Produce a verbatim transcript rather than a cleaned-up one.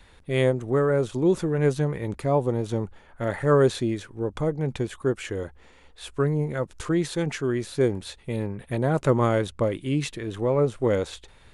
And whereas Lutheranism and Calvinism are heresies repugnant to Scripture, springing up three centuries since and anathematized by East as well as West,